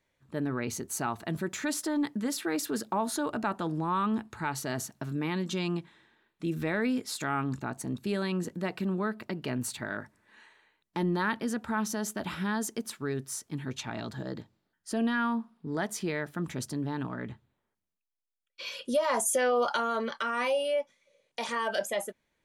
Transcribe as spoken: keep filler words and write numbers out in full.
than the race itself. And for Tristan, this race was also about the long process of managing the very strong thoughts and feelings that can work against her. And that is a process that has its roots in her childhood. So now let's hear from Tristan Van Ord. Yeah, so um, I have obsessive